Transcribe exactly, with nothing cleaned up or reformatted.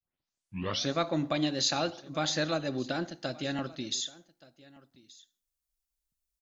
La seva companya de salt va ser la debutant Tatiana Ortiz.